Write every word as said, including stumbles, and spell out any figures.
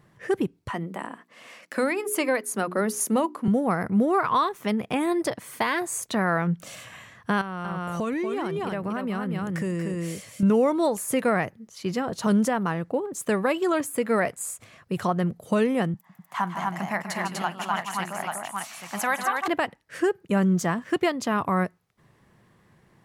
흡입한다. Korean cigarette smokers smoke more, more often, and faster. 아, 권련이라고 하면, 하면 그, 그 normal cigarette이죠. 전자 말고 it's the regular cigarettes. We call them 권련. compared to electronic cigarettes. And so we're talking about 흡연자. 흡연자 are